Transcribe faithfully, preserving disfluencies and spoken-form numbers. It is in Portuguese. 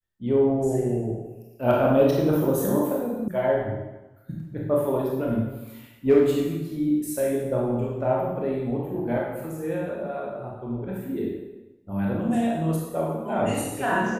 E Sim. eu a a médica ainda falou assim: "Vamos fazer um cardio". Ela falou isso pra mim. E eu tive que sair da onde eu estava pra ir em outro lugar pra fazer a a tomografia. Não era no mé no hospital que eu estava, Complicado.